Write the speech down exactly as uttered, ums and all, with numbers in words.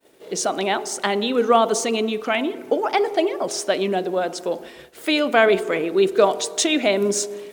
is something else, and you would rather sing in Ukrainian or anything else that you know the words for, feel very free. We've got two hymns